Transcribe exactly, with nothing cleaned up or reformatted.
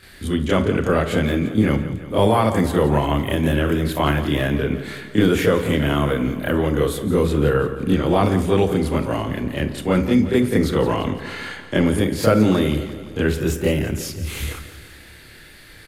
we jump into production, and you know, a lot of things go wrong, and then everything's fine at the end. And you know, the show came out, and everyone goes goes to their, you know, a lot of things, little things went wrong, and, and it's when thing, big things go wrong, and when things, suddenly there's this dance.